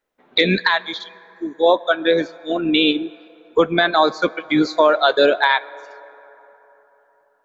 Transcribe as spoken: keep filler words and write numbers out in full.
In addition to work under his own name, Goodman also produced for other acts.